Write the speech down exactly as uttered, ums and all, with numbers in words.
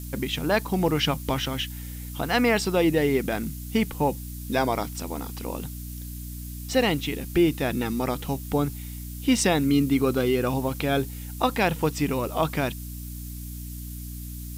és a leghumorosabb pasas. Ha nem érsz oda idejében, hip-hop, lemaradsz a vonatról. Szerencsére Péter nem maradt hoppon, hiszen mindig odaér, ahova kell, akár fociról, akár